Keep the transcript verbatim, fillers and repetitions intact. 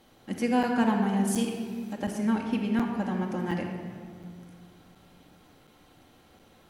内側から燃やし、私の日々の子供となる。